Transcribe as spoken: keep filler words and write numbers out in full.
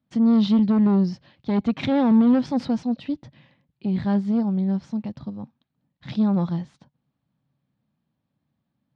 Enseigné Gilles Deleuze, qui a été créé en mille neuf cent soixante-huit et rasé en mille neuf cent quatre-vingts. Rien n'en reste.